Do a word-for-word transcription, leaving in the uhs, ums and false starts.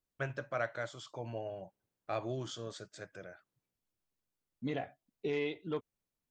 para casos como abusos, etcétera? Mira, eh, lo